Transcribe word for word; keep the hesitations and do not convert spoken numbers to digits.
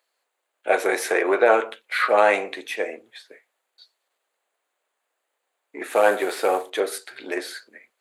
as I say, without trying to change things. You find yourself just listening.